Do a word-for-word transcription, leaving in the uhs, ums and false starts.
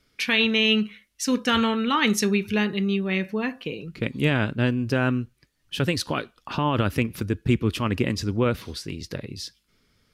training. It's all done online, so we've learnt a new way of working. Okay, yeah, and um, which I think is quite hard, I think, for the people trying to get into the workforce these days.